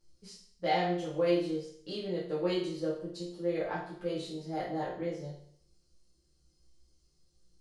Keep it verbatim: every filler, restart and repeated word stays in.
the average of wages, even if the wages of particular occupations had not risen.